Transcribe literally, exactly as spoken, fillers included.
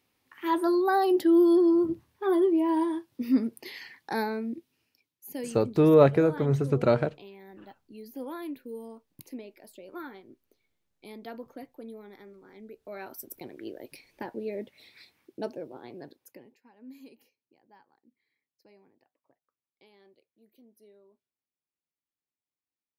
has a line too. Hallelujah. um, so so ¿tú a qué edad comenzaste a trabajar? And use the line tool to make a straight line. And double click when you want to end the line, or else it's going to be like that weird another line that it's going to try to make. Yeah, that line. That's why you want to double click. And you can do